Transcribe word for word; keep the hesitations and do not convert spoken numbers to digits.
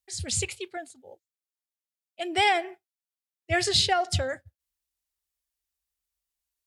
for sixty principals. And then there's a shelter